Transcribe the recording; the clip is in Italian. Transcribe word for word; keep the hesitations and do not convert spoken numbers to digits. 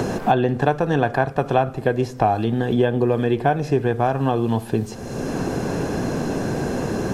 All'entrata nella Carta Atlantica di Stalin, gli anglo-americani si preparano ad un'offensiva.